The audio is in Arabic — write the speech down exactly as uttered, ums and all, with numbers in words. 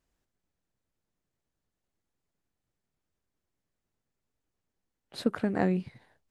شكرا قوي.